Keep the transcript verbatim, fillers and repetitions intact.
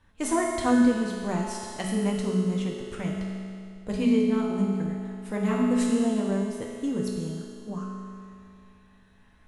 His heart tugged at his breast as he mentally measured the print, but he did not linger, for now the feeling arose that he was being watched.